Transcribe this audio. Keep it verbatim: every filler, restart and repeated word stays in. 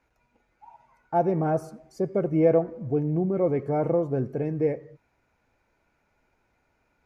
Además, se perdieron buen número de carros del tren de